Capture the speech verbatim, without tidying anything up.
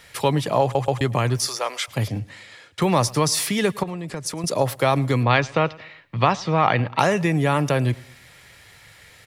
Ich freue mich auch, auch wir beide zusammen sprechen. Thomas, du hast viele Kommunikationsaufgaben gemeistert. Was war in all den Jahren deine